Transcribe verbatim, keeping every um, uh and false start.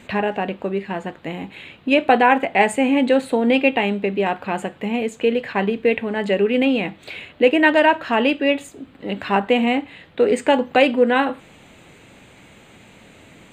अठारह तारीख को भी खा सकते हैं। ये पदार्थ ऐसे हैं जो सोने के टाइम पे भी आप खा सकते हैं। इसके लिए खाली पेट होना ज़रूरी नहीं है, लेकिन अगर आप खाली पेट खाते हैं तो इसका कई गुना